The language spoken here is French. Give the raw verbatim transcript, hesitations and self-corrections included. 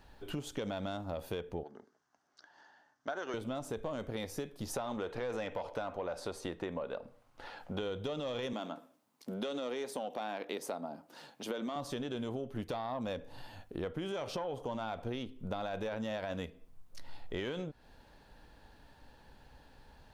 tout ce que maman a fait pour nous. Malheureusement, ce n'est pas un principe qui semble très important pour la société moderne, de d'honorer maman, d'honorer son père et sa mère. Je vais le mentionner de nouveau plus tard, mais il y a plusieurs choses qu'on a apprises dans la dernière année. Et une